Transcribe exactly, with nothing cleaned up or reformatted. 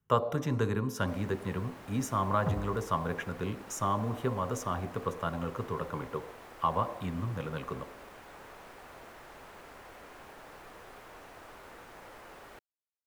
തത്വചിന്തകരും സംഗീതജ്ഞരും ഈ സാമ്രാജ്യങ്ങളുടെ സംരക്ഷണത്തിൽ സാമൂഹ്യ മത സാഹിത്യ പ്രസ്ഥാനങ്ങൾക്ക് തുടക്കമിട്ടു. അവ ഇന്നും നിലനിൽക്കുന്നു.